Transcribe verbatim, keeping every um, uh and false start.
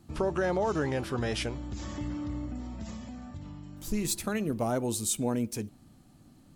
program ordering information. Please turn in your Bibles this morning to